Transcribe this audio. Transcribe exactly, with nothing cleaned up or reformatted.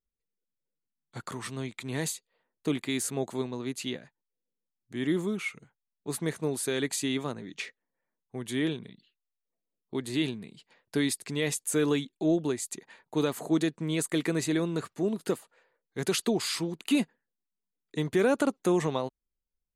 «Окружной князь?» — только и смог вымолвить я. «Бери выше», — усмехнулся Алексей Иванович. «Удельный». «Удельный, то есть князь целой области, куда входят несколько населенных пунктов? Это что, шутки?» Император тоже молчал.